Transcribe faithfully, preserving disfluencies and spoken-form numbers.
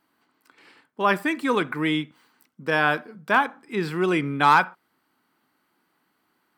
Well, I think you'll agree that that is really not